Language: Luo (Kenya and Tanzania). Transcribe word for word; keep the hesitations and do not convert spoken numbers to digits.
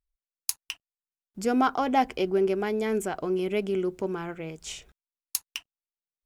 Joma odak e gwenge ma Nyanza ong'ere gi lupo mar rech.